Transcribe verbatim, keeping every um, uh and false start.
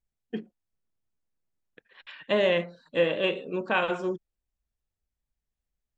É, é, é, no caso,